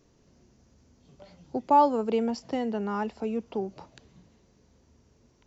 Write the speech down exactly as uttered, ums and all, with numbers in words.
упал во время стенда на альфа youtube